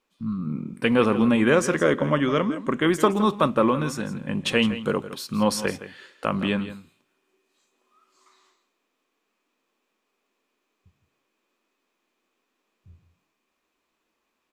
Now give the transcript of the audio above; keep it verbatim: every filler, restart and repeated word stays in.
Mm, ¿Tengas alguna idea acerca de cómo ayudarme? Porque he visto algunos pantalones en, en Chain, pero pues no sé. También.